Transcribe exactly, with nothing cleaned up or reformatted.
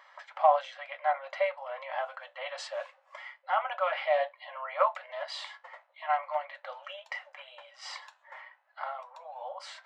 quick apologies for getting out of the table, and you have a good data set. Now I'm going to go ahead and reopen this, and I'm going to delete these uh, rules.